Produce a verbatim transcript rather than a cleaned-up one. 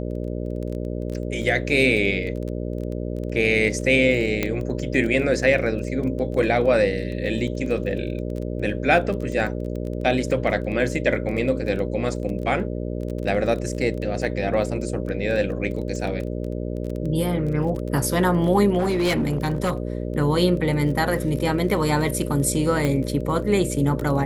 Y ya que, que esté un poquito hirviendo, se haya reducido un poco el agua del líquido del, del plato, pues ya está listo para comerse. Y te recomiendo que te lo comas con pan. La verdad es que te vas a quedar bastante sorprendida de lo rico que sabe. Bien, me gusta, suena muy muy bien, me encantó. Lo voy a implementar definitivamente, voy a ver si consigo el chipotle y si no probaré